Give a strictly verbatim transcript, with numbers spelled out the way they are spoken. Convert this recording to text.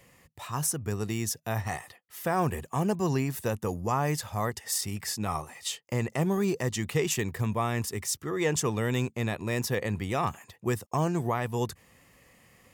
Possibilities ahead. Founded on a belief that the wise heart seeks knowledge. And Emory Education combines experiential learning in Atlanta and beyond with unrivaled